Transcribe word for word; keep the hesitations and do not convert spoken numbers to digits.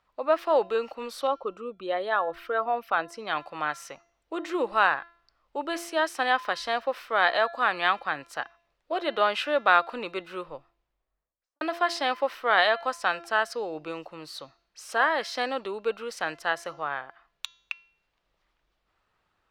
Obefa obenkum so akoduru biaye a wofre ho Mfante Nyankoma ase. Woduru ho a, wobesi asan afa hyan foforo a ekọ anwan kwanta. Wode donhwere baako ne beduru ho. Ana fa hyan foforo a ekọ santase wo obenkum so. Saa hyan no de wobeduru santase ho a.